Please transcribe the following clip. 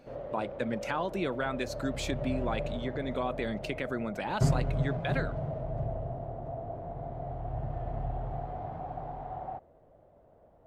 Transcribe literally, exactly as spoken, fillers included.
like the mentality around this group should be like, you're going to go out there and kick everyone's ass. Like, you're better.